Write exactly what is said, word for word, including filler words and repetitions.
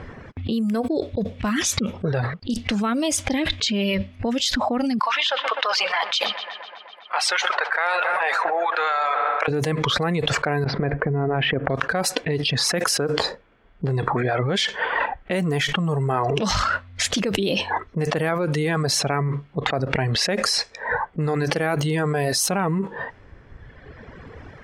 и много опасно. Да. И това ме е страх, че повечето хора не го виждат по този начин. А също така е хубаво да предадем посланието в крайна сметка на нашия подкаст, е, че сексът, да не повярваш, е нещо нормално. Ох, стига бие. Не трябва да имаме срам от това да правим секс, но не трябва да имаме срам